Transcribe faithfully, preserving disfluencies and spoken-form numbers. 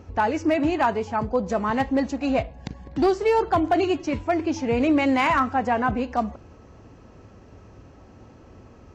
इकतालीस में भी राधेश्याम को जमानत मिल चुकी है। दूसरी ओर कंपनी की चिटफंड की श्रेणी में नए आंका जाना भी कंपनी